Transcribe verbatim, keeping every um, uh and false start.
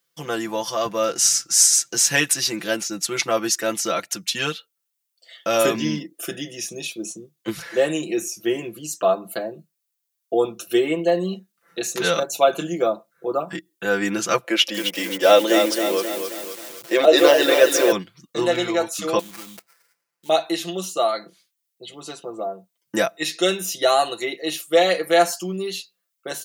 die Woche, aber es, es, es hält sich in Grenzen. Inzwischen habe ich das Ganze akzeptiert. Für ähm, die, für die, die es nicht wissen, Lenny ist Wien-Wiesbaden-Fan und Wien, Lenny, ist nicht ja. mehr zweite Liga, oder? Ja, Wien ist abgestiegen gegen Jan Regensburg. In, also, in der Relegation. In der Relegation. Ich muss sagen, ich muss jetzt mal sagen, ja. ich gönn's Jan Re- ich wär, wärst du nicht, wärst